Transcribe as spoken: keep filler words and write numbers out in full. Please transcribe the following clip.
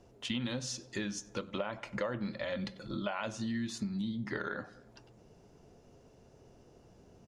Genus is the black garden ant, Lasius niger.